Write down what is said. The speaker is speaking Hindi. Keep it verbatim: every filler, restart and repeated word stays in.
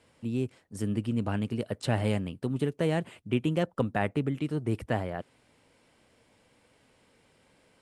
लिए ज़िंदगी निभाने के लिए अच्छा है या नहीं। तो मुझे लगता है यार डेटिंग ऐप कंपैटिबिलिटी तो देखता है यार।